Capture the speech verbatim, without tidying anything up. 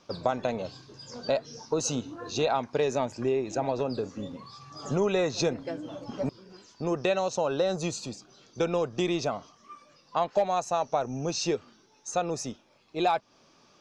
Bantangel. Et aussi, j'ai en présence les Amazones de Bibi. Nous les jeunes, nous dénonçons l'injustice de nos dirigeants, en commençant par M. Sanoussi. Il a